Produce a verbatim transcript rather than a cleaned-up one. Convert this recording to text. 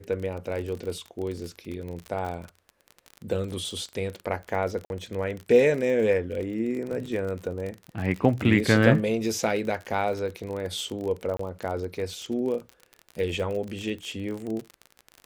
também atrás de outras coisas que não tá dando sustento pra casa continuar em pé, né, velho? Aí não adianta, né? Aí complica, Isso né? também de sair da casa que não é sua pra uma casa que é sua, é já um objetivo